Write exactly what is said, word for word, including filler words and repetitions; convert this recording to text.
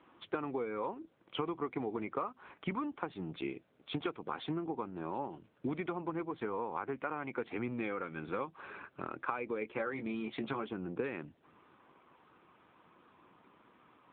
싶다는 거예요. 저도 그렇게 먹으니까 기분 탓인지 진짜 더 맛있는 것 같네요. 우디도 한번 해보세요. 아들 따라하니까 재밌네요 라면서 어, 카이고의 Carry Me 신청하셨는데